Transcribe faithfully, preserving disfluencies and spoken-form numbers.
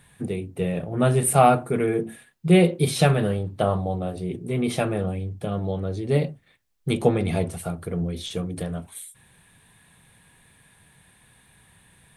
でいて、同じサークルでいち社目のインターンも同じ、でに社目のインターンも同じで、にこめに入ったサークルも一緒みたいな